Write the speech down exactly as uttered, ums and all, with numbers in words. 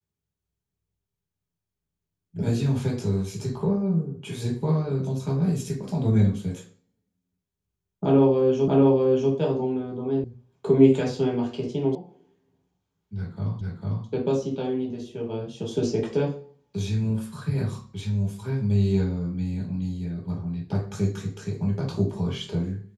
Vas-y, en fait, euh, c'était quoi? euh, Tu faisais quoi euh, dans le travail? C'était quoi ton domaine, en fait? Alors, euh, j'op- alors euh, j'opère dans le domaine communication et marketing. Je D'accord, d'accord. sais pas si tu as une idée sur, euh, sur ce secteur. J'ai mon frère, j'ai mon frère, mais, euh, mais on est, euh, voilà, on n'est pas très, très, très, on n'est pas trop proches, t'as vu?